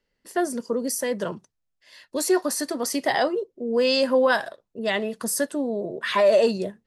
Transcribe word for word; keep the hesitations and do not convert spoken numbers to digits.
نفذ لخروج السيد رامبو. بصي، هو قصته بسيطة قوي، وهو يعني قصته حقيقية.